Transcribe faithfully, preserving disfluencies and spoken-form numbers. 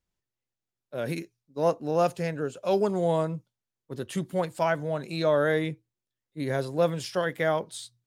Uh, he the, the left-hander is oh and one with a two point five one E R A. He has eleven strikeouts